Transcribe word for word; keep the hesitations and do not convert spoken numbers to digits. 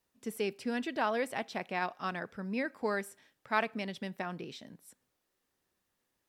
to save two hundred dollars at checkout on our premier course, Product Management Foundations.